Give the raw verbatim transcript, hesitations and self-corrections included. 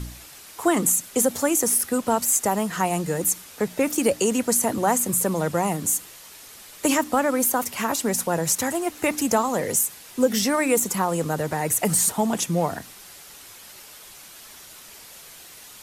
Quince is a place to scoop up stunning high-end goods for fifty to eighty percent less than similar brands. They have buttery soft cashmere sweaters starting at fifty dollars, luxurious Italian leather bags, and so much more.